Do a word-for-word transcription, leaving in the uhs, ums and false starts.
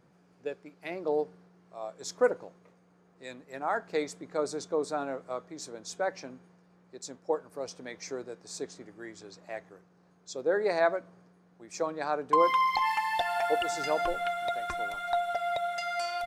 that the angle uh, is critical. In, in our case, because this goes on a, a piece of inspection, it's important for us to make sure that the sixty degrees is accurate. So there you have it. We've shown you how to do it. Hope this is helpful. Thanks for watching.